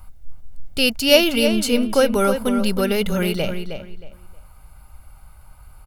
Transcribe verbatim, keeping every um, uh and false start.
তেতিয়াই ৰিমঝিমকৈ বৰষুণ দিবলৈ ধৰিলে।